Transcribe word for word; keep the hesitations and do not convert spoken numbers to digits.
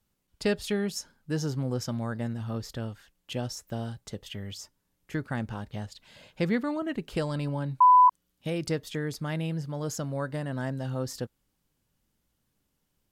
Tipsters, this is Melissa Morgan, the host of Just the Tipsters, true crime podcast. Have you ever wanted to kill anyone? Hey, tipsters, my name's Melissa Morgan, and I'm the host of